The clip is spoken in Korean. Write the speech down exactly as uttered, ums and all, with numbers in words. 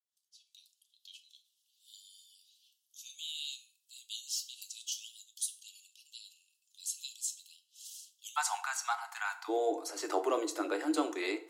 얼마 전까지만 하더라도 사실 더불어민주당과 현 정부의